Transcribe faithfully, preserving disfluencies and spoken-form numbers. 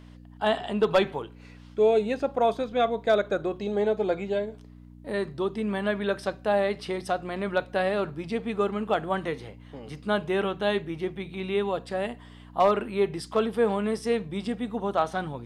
and the bipole. तो ये सब प्रोसेस में आपको क्या लगता है, दो तीन महीना तो लग ही जाएगा? दो तीन महीना भी लग सकता है, छः सात महीने भी लगता है। और बीजेपी गवर्नमेंट को एडवांटेज है, जितना देर होता है बीजेपी के लिए वो अच्छा है। और ये डिस्क्वालीफाई होने से बीजेपी को बहुत आसान हो गया।